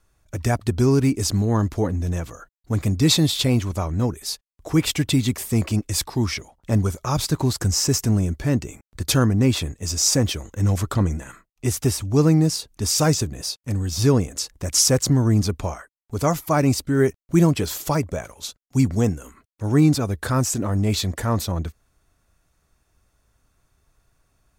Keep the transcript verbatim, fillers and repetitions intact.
Adaptability is more important than ever. When conditions change without notice, quick strategic thinking is crucial. And with obstacles consistently impending, determination is essential in overcoming them. It's this willingness, decisiveness, and resilience that sets Marines apart. With our fighting spirit, we don't just fight battles, we win them. Marines are the constant our nation counts on to